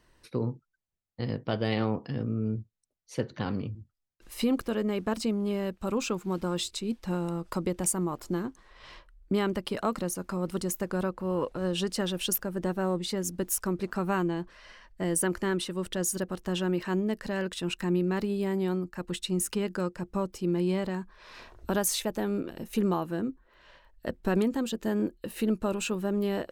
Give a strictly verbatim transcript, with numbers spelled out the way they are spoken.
Tu padają setkami. Film, który najbardziej mnie poruszył w młodości, to Kobieta samotna. Miałam taki okres około dwudziestego roku życia, że wszystko wydawało mi się zbyt skomplikowane. Zamknęłam się wówczas z reportażami Hanny Krell, książkami Marii Janion, Kapuścińskiego, Capote, Meyera oraz światem filmowym. Pamiętam, że ten film poruszył we mnie